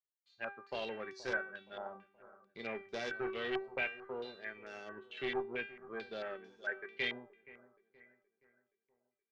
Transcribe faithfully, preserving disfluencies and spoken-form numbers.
have to follow what he said. And um, you know, guys were very respectful, and uh, I was treated with with um, like a king.